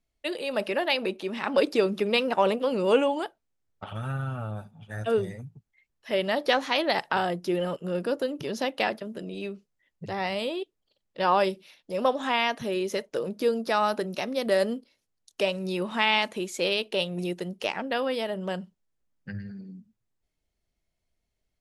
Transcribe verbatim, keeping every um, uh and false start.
Đứng yên mà kiểu nó đang bị kiềm hãm bởi Trường, Trường đang ngồi lên con ngựa luôn á. À, ra Ừ, thế. thì nó cho thấy là ờ Trường là một người có tính kiểm soát cao trong tình yêu. Đấy. Rồi, những bông hoa thì sẽ tượng trưng cho tình cảm gia đình. Càng nhiều hoa thì sẽ càng nhiều tình cảm đối với gia đình mình. Ừ.